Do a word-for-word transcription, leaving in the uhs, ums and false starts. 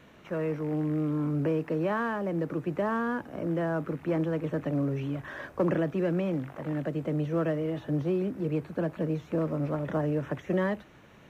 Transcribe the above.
Això és un bé que hi ha, l'hem d'aprofitar, hem d'apropiar-nos d'aquesta tecnologia. Com relativament tenir una petita emissora era senzill, hi havia tota la tradició doncs, dels radioafeccionats,